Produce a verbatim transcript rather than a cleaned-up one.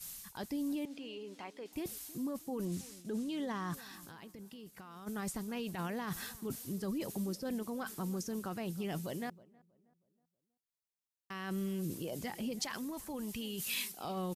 À, tuy nhiên thì hình thái thời tiết mưa phùn đúng như là à, anh Tuấn Kỳ có nói sáng nay, đó là một dấu hiệu của mùa xuân đúng không ạ? Và mùa xuân có vẻ như là vẫn à, hiện trạng mưa phùn thì uh,